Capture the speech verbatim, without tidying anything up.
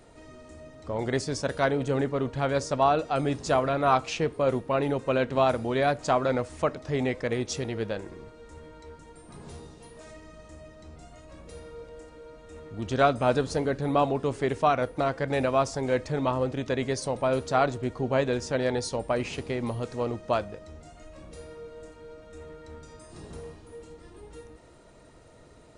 કોંગ્રેસે સરકારની ઉજવણી પર ઉઠાવ્યા સવાલ। અમિત ચાવડાના આક્ષેપ પર રૂપાણીનો પલટવાર, બોલ્યા ચાવડા નફ્ફટ થઈને કરે છે નિવેદન। ગુજરાત ભાજપ સંગઠનમાં મોટો ફેરફાર, રત્નાકરને નવા સંગઠન મહામંત્રી તરીકે સોંપાયો ચાર્જ, ભીખુભાઈ દલસાણીયાને સોંપાઈ શકે મહત્વનું પદ।